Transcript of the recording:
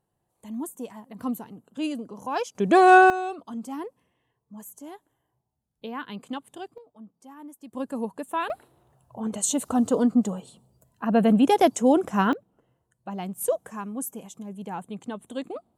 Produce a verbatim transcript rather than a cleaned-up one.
dann musste er, dann kommt so ein riesen Geräusch, und dann musste er einen Knopf drücken und dann ist die Brücke hochgefahren und das Schiff konnte unten durch. Aber wenn wieder der Ton kam, weil ein Zug kam, musste er schnell wieder auf den Knopf drücken